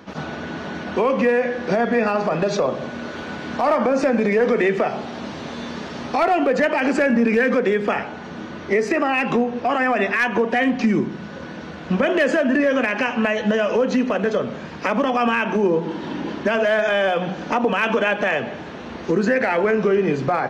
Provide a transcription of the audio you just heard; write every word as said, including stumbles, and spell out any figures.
oge Helping Hands Foundation ọrụ mgbe sendịrị ego dị ife a ọrụ mgbe Jebag sendịrị ego dị ife a esi m agụ ọrụ ya nwere agụ thank you mgbe m na-esendịrị ego na ya O G Foundation abụrụkwa m agụ o abụ m agụ that time oruzie ga awe ngo in his bag